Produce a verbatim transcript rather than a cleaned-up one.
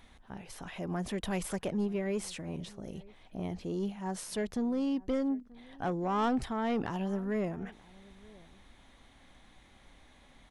I saw him once or twice look at me very strangely, and he has certainly been a long time out of the room.